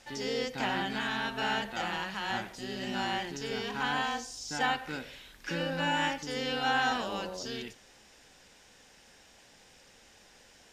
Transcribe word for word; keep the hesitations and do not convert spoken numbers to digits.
つ七夕八月八作九月はお月